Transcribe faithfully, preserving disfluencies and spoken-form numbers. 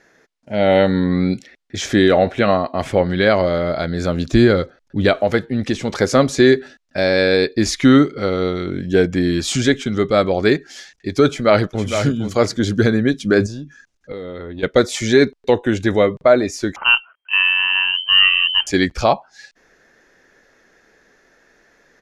Euh, je fais remplir un, un formulaire euh, à mes invités euh, où il y a en fait une question très simple, c'est euh, est-ce que euh, il y a des sujets que tu ne veux pas aborder? Et toi, tu m'as répondu, tu m'as répondu une phrase que j'ai bien aimée. Tu m'as dit euh, il n'y a pas de sujet tant que je dévoile pas les secrets. C'est Electra.